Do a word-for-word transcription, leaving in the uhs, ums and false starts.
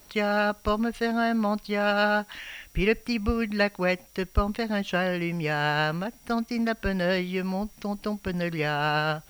pour me faire un mantia. Puis le petit bout de la couette pour me faire un chalumia. Ma tantine à Peneuil, mon tonton Penelia.